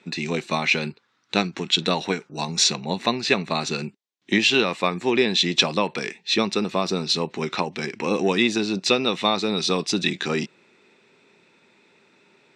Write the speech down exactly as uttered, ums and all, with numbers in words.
问题会发生，但不知道会往什么方向发生。于是啊，反复练习找到北，希望真的发生的时候不会靠北。我我意思是真的发生的时候自己可以